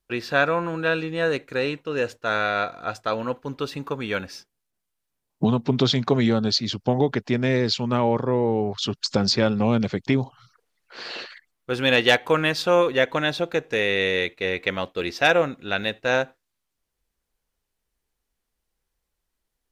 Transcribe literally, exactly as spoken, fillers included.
autorizaron una línea de crédito de hasta, hasta uno punto cinco millones. uno punto cinco millones y supongo que tienes un ahorro sustancial, ¿no? En efectivo. Pues mira, ya con eso, ya con eso que te, que, que me autorizaron, la neta,